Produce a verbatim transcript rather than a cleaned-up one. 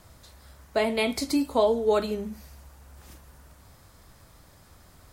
by an entity called Wardian.